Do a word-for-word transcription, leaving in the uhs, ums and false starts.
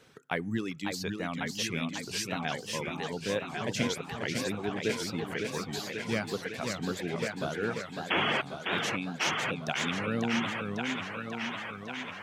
I really do I sit really down do and change the style a little bit. I change the pricing a little bit, see if it works yeah. with the customers yeah. a little bit better. I change the dining room.